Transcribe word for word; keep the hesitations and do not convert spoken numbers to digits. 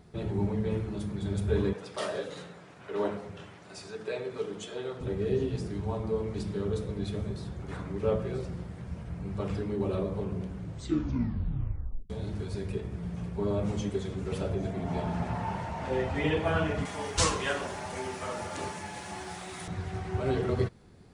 Me jugó muy bien con las condiciones predilectas para él, pero bueno, así es el tenis, lo luché, lo entregué y estoy jugando en mis peores condiciones, muy rápidas, un partido muy igualado con entonces sé que puedo dar mucho y que soy muy versátil definitivamente. Eh, ¿Qué viene para el equipo colombiano? Bueno, yo creo que